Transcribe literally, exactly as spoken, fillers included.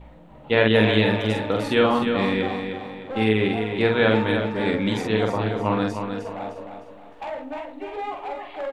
¿Qué haría alguien en esta situación? Eh, ¿qué, qué realmente Lee sería capaz de tomar una decisión?